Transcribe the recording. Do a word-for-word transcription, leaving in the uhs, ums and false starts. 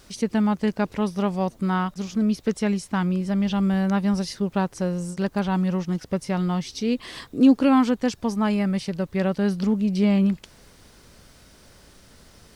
Oczywiście tematyka prozdrowotna z różnymi specjalistami. Zamierzamy nawiązać współpracę z lekarzami różnych specjalności. Nie ukrywam, że też poznajemy się dopiero. To jest drugi dzień